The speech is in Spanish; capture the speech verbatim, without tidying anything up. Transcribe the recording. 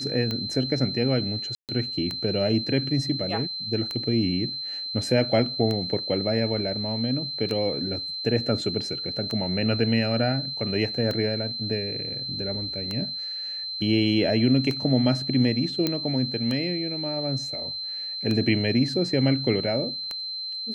en, cerca de Santiago hay muchos centros de esquí, pero hay tres principales Ya. de los que puedes ir. No sé a cuál, como por cuál vaya a volar más o menos, pero los tres están súper cerca. Están como a menos de media hora cuando ya estás arriba de la, de, de la montaña. Y hay uno que es como más primerizo, uno como intermedio y uno más avanzado. El de primerizo se llama el Colorado